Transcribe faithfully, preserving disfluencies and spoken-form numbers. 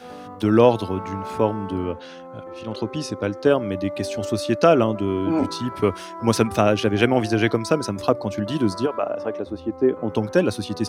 de l'ordre d'une forme de euh, philanthropie, c'est pas le terme, mais des questions sociétales, hein, de, mmh. du type. Euh, moi, ça me, enfin, j'avais jamais envisagé comme ça, mais ça me frappe quand tu le dis, de se dire, bah, c'est vrai que la société en tant que telle, la société